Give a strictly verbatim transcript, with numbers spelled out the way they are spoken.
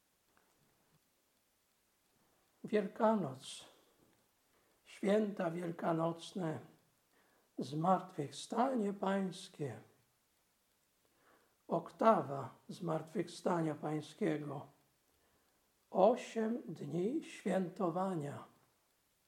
Wielkanoc, święta wielkanocne, zmartwychwstanie Pańskie, oktawa zmartwychwstania Pańskiego, osiem dni świętowania.